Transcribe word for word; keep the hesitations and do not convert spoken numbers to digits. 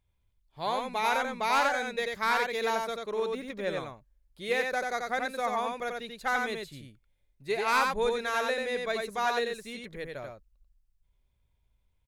हम बारम्बार अनदेखार केलासँ क्रोधित भेलहुँ किएक तँ कखनसँ हम प्रतीक्षामे छी जे आब भोजनालयमे बैसबा लेल सीट भेटत।